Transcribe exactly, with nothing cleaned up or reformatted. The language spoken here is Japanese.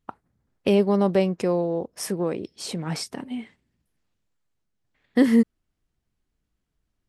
英語の勉強をすごいしましたね。